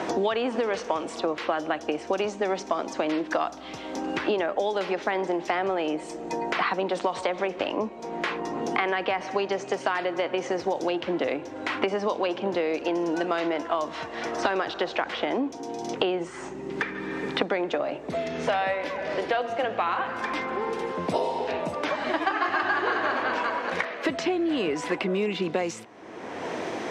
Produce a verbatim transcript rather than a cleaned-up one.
What is the response to a flood like this? What is the response when you've got, you know, all of your friends and families having just lost everything? And I guess we just decided that this is what we can do. This is what we can do in the moment of so much destruction, is to bring joy. So the dog's gonna bark. For ten years, the community-based